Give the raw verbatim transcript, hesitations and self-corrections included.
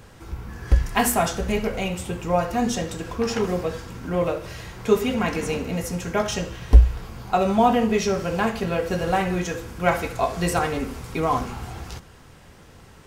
As such, the paper aims to draw attention to the crucial role of Tawfiq magazine in its introduction of a modern visual vernacular to the language of graphic design in Iran.